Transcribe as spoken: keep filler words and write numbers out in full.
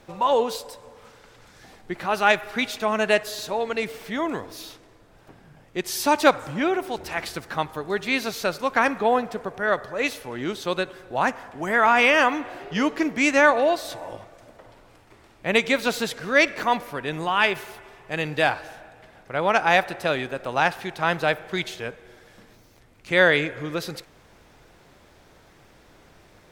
most because I've preached on it at so many funerals. It's such a beautiful text of comfort where Jesus says, look, I'm going to prepare a place for you so that, why? Where I am, you can be there also. And it gives us this great comfort in life and in death. But I want to, I have to tell you that the last few times I've preached it, Carrie, who listens